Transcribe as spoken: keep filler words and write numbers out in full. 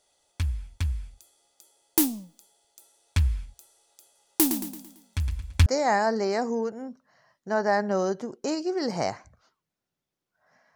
Det er at lære hunden, når der er noget, du ikke vil have.